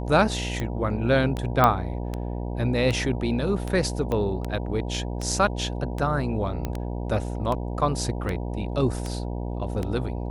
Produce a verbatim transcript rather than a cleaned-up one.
Thus should one learn to die, and there should be no festival at which such a dying one doth not consecrate the oaths of the living.